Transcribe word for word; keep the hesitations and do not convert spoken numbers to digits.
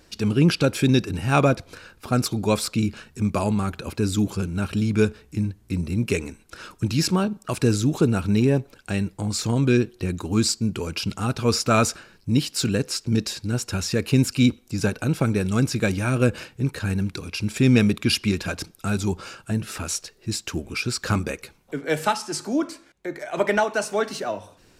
Im Ring stattfindet in Herbert, Franz Rogowski im Baumarkt auf der Suche nach Liebe in In den Gängen. Und diesmal auf der Suche nach Nähe ein Ensemble der größten deutschen Arthouse-Stars, nicht zuletzt mit Nastassja Kinski, die seit Anfang der neunziger Jahre in keinem deutschen Film mehr mitgespielt hat. Also ein fast historisches Comeback. Fast ist gut, aber genau das wollte ich auch.